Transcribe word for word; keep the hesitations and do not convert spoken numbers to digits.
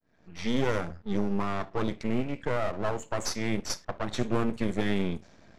dia em uma policlínica, lá os pacientes, a partir do ano que vem,